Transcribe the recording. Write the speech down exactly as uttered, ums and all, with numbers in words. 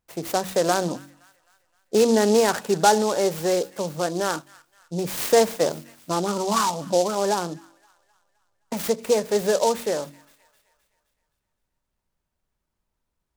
תפיסה שלנו. אם נניח קיבלנו איזה תובנה מספר, ואמרנו, וואו, בורא עולם, איזה כיף, איזה אושר.